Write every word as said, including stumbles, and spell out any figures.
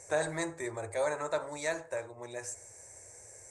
Totalmente, marcaba una nota muy alta, como en las